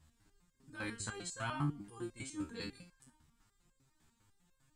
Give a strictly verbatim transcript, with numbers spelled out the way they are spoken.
dahil sa isang orientation training.